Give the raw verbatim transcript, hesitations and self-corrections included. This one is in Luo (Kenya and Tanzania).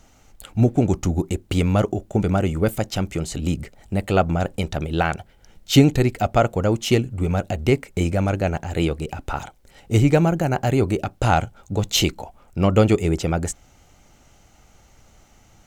mokwongo tugo e piem mar okombe mar UEFA Champions League ne klab mar Inter Milan chieng' tarik apar kod auchiel dwe mar adek e higa mar gana ariyo gi apar. E higa mar gana ariyo gi apar gochiko nodonjo e weche mag